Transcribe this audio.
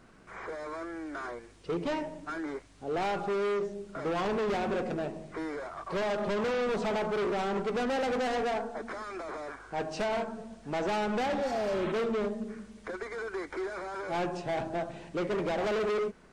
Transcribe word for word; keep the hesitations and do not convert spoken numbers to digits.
Seven nine. ठीक है, हाँ जी, अल्लाह हाफिज। दुआओं में याद रखना है। थोनों साड़ा प्रोग्राम कितना में लगता है? अच्छा आंदा सर। अच्छा, मजा आंदा है? कभी कभी देखी ना सर। अच्छा, लेकिन घर वाले देख